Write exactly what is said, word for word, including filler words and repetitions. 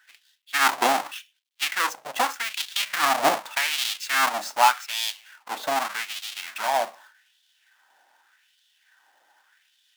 here at launch. Because just like you keep your remote tight and it's here who slacks off or someone ready to do their job,